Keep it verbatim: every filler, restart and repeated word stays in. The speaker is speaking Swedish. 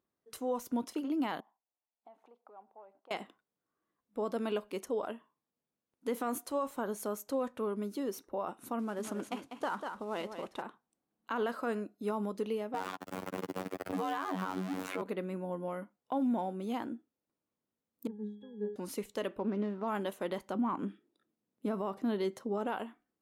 Två små tvillingar. En flicka och en pojke. Båda med lockigt hår. Det fanns två födelsedagstårtor med ljus på, formade som en etta på varje tårta. Alla sjöng Jag må du leva. Var är han? Frågade min mormor om och om igen. Jag förstod att hon syftade på min nuvarande för detta man. Jag vaknade i tårar.